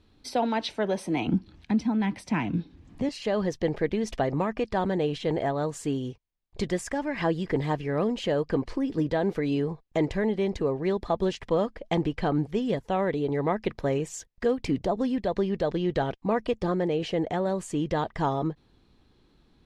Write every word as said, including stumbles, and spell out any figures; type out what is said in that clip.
so much for listening. Until next time. This show has been produced by Market Domination, L L C. To discover how you can have your own show completely done for you and turn it into a real published book and become the authority in your marketplace, go to w w w dot market domination l l c dot com.